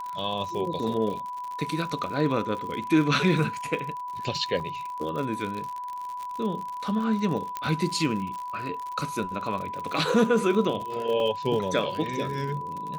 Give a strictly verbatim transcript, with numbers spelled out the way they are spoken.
ああ、そうかそうか。もう敵だとかライバルだとか言ってる場合じゃなくて確かに。そうなんですよね。でも、たまにでも相手チームに、あれ、かつての仲間がいたとかそういうことも起きちゃう、起きちゃうんですよね。